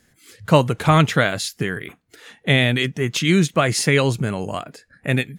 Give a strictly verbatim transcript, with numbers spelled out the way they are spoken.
called the contrast theory. And it, it's used by salesmen a lot. And it